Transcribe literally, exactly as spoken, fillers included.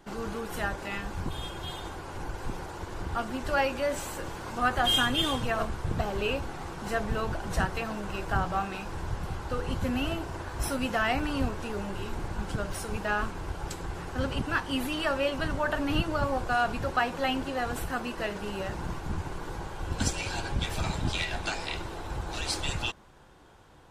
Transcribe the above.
दूर दूर से आते हैं। अभी तो आई गेस बहुत आसानी हो गया, पहले जब लोग जाते होंगे काबा में तो इतने सुविधाएं नहीं होती होंगी, मतलब सुविधा मतलब इतना इजी अवेलेबल वाटर नहीं हुआ होगा। अभी तो पाइपलाइन की व्यवस्था भी कर दी है।